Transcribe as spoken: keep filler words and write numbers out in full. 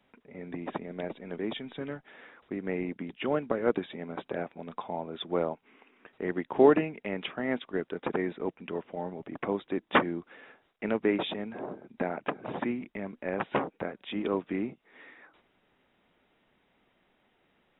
in the C M S Innovation Center. We may be joined by other C M S staff on the call as well. A recording and transcript of today's Open Door Forum will be posted to innovation dot c m s dot gov.